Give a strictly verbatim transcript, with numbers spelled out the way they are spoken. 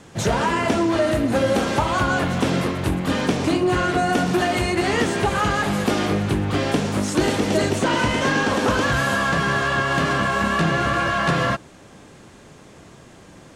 Try to win her heart. King Arthur played his part. Slipped inside her heart.